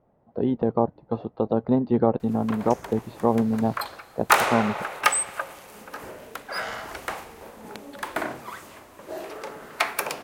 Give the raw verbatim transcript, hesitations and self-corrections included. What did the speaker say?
I D-kaarti kasutada kliendikaardina ning apteegis ravimine kättesaamiseks.